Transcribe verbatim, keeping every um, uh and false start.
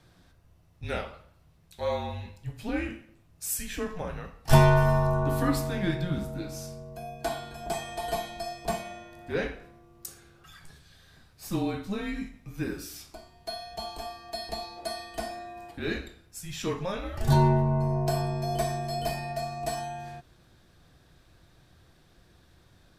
Now, um, you play C sharp minor. The first thing I do is this. Okay? So I play this. Okay? C sharp minor.